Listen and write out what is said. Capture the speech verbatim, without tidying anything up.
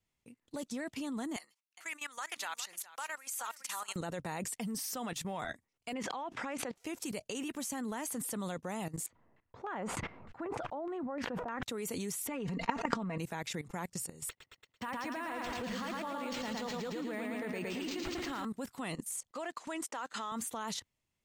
like European linen, premium luggage options, buttery soft Italian leather bags, and so much more. And is all priced at fifty to eighty percent less than similar brands. Plus, Quince only works with factories that use safe and ethical manufacturing practices. Pack your bags with high-quality essentials you'll be wearing for vacation to come with Quince. Go to quince.com slash